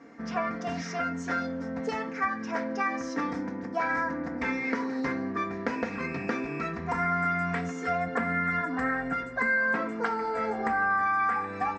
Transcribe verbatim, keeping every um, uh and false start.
成真神奇，健康成长需要你。感谢妈妈保护我。